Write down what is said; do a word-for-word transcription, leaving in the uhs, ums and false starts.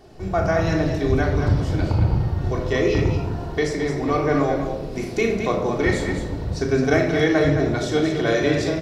Batalla en el Tribunal Constitucional, porque ahí, pese a que es un órgano distinto al Congreso, se tendrán que ver las impugnaciones que la derecha